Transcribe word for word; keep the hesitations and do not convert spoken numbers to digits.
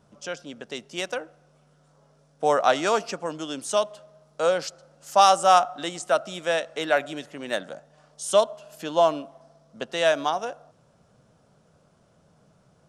që është një betejë tjetër, por ajo që përmbyllim sot është faza legislative e largimit kriminalëve. Sot fillon betejë e madhe